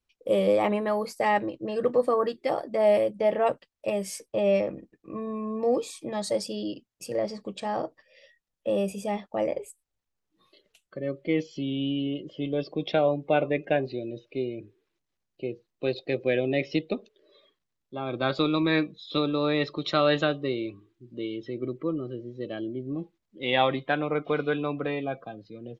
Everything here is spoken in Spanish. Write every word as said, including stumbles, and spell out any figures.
Eh, a mí me gusta, mi, mi grupo favorito de, de rock es eh, Mush, no sé si, si lo has escuchado, eh, si sabes cuál es. Creo que sí, sí lo he escuchado un par de canciones que, que pues que fueron éxito. La verdad solo me solo he escuchado esas de, de ese grupo, no sé si será el mismo. Eh, ahorita no recuerdo el nombre de la canción